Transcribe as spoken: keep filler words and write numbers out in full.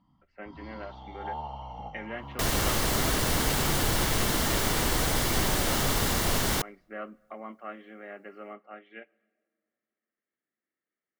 Sence ne dersin böyle evden çalışan hangisi veya avantajlı veya dezavantajlı